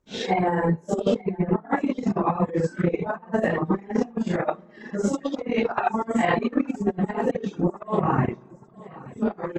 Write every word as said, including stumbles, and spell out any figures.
And social media marketing authors create buzz and momentum show. The social media platforms have increased in the message worldwide. However,